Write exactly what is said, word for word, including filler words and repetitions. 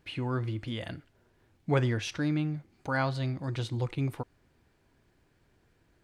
Pure V P N. Whether you're streaming, browsing, or just looking for